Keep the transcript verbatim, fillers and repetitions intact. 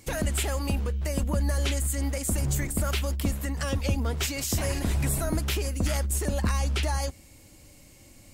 Trying to tell me, but they will not listen. They say tricks are for kids, then I'm a magician. Cause I'm a kid, yep, till I die.